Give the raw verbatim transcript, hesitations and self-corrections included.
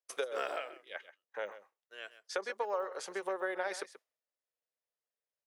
the yeah. yeah. yeah. Some people are some people are very nice.